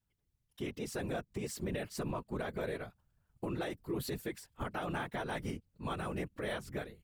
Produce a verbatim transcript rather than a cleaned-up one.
केटीसँग तीस मिनेटसम्म कुरा गरेर उनलाई क्रुसिफिक्स हटाउनका लागि मनाउने प्रयास गरे।